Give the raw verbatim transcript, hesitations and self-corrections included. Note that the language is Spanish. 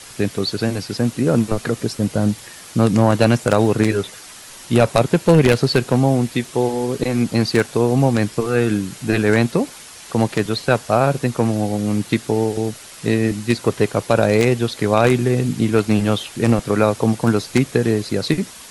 Entonces, en ese sentido, no creo que estén tan, no, no vayan a estar aburridos. Y aparte podrías hacer como un tipo en, en cierto momento del, del evento, como que ellos se aparten, como un tipo eh, discoteca para ellos, que bailen, y los niños en otro lado como con los títeres y así.